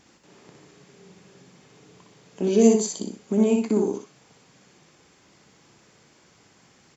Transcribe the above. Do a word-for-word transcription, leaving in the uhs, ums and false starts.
женский маникюр